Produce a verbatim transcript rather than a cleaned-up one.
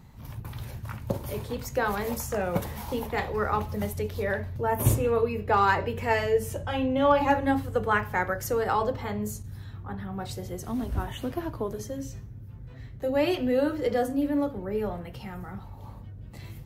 It keeps going, so I think that we're optimistic here. Let's see what we've got, because I know I have enough of the black fabric, so it all depends on how much this is. Oh my gosh, look at how cool this is. The way it moves, it doesn't even look real in the camera.